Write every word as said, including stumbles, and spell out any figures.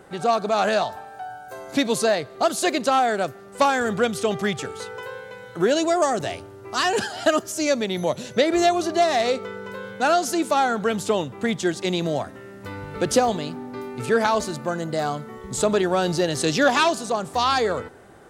to talk about hell. People say, I'm sick and tired of fire and brimstone preachers. Really? Where are they? I don't, I don't see them anymore. Maybe there was a day. I don't see fire and brimstone preachers anymore. But tell me, if your house is burning down and somebody runs in and says, your house is on fire,